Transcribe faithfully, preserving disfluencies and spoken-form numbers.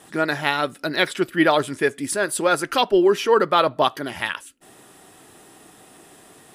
going to have an extra three dollars and fifty cents. So as a couple, we're short about a buck and a half.